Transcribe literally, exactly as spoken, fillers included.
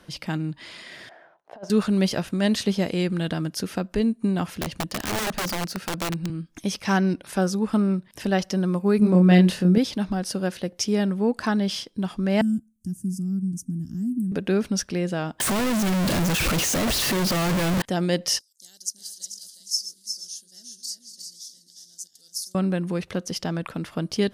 Ich kann versuchen, mich auf menschlicher Ebene damit zu verbinden, auch vielleicht mit der anderen Person zu verbinden. Ich kann versuchen, vielleicht in einem ruhigen Moment für mich nochmal zu reflektieren, wo kann ich noch mehr dafür sorgen, dass meine eigenen Bedürfnisgläser voll sind, also sprich Selbstfürsorge, damit ja, dass mich vielleicht auch nicht so überschwemmt, wenn ich in einer Situation bin, wo ich plötzlich damit konfrontiert